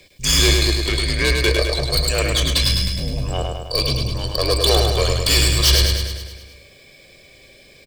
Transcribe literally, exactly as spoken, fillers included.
Dire che preferirebbe accompagnare tutti, uno ad uno, alla tomba in piedi docenti.